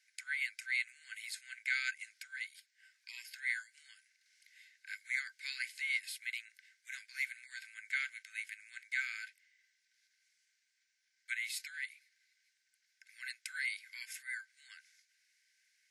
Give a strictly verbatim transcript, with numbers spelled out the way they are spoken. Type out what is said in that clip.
Three and three and one. He's one God in three. All three are one. Uh, we aren't polytheists, meaning we don't believe in more than one God. We believe in one God, but he's three. One and three, all three are one.